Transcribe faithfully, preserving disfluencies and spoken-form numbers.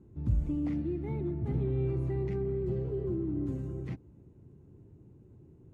तेरे दर पर सनम